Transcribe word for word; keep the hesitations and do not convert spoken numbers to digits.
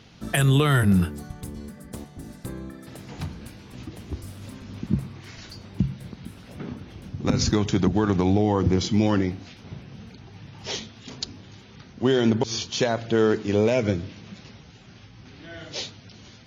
and learn. Let's go to the word of the Lord this morning. We're in the book chapter eleven.